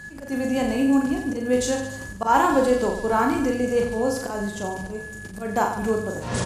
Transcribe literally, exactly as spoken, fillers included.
ਗਤੀਵਿਧੀਆਂ ਨਹੀਂ ਹੋਣਗੀਆਂ। ਦਿਨ ਵਿੱਚ ਬਾਰਾਂ ਵਜੇ ਤੋਂ ਪੁਰਾਣੀ ਦਿੱਲੀ ਦੇ ਹੌਜ਼ ਕਾਜ਼ੀ ਚੌਂਕ 'ਤੇ ਵੱਡਾ ਵਿਰੋਧ ਪ੍ਰਦਰਸ਼ਨ